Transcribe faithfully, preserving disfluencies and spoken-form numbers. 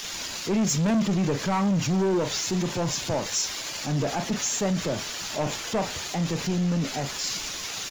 It is meant to be the crown jewel of Singapore sports and the epic centre of top entertainment acts.